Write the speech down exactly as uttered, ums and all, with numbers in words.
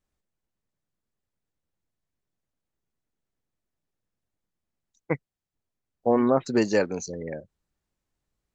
Onu nasıl becerdin sen ya?